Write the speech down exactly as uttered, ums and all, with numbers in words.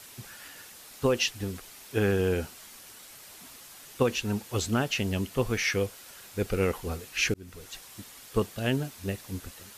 точним, е, точним означенням того, що ви перерахували, що відбувається. Тотальна некомпетентність.